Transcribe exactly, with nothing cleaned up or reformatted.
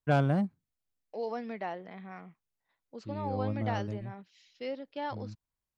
डालना है। ओवन में डालना है हाँ। उसको ना ठीक है, ओवन ओवन में में डाल डाल देंगे। देना। फिर क्या हम्म।